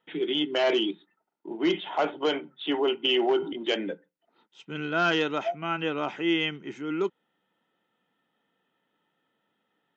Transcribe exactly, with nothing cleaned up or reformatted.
remarries, which husband she will be with in Jannah? Bismillahir Rahmanir Rahim. If you look